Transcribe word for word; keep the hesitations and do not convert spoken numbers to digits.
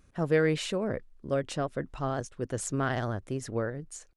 How very short! Lord Chelford paused with a smile at these words.